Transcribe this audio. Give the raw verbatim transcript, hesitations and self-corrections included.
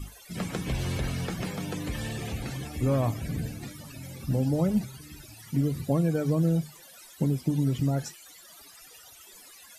So, moin moin, liebe Freunde der Sonne und des guten Geschmacks.